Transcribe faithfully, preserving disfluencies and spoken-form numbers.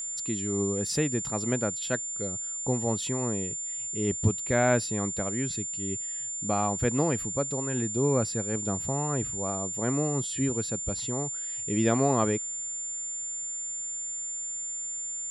ce que j'essaie de transmettre à chaque euh, convention et, et podcast et interview, c'est que, bah, en fait, non, il ne faut pas tourner le dos à ses rêves d'enfant. Il faut euh, vraiment suivre cette passion. Évidemment, avec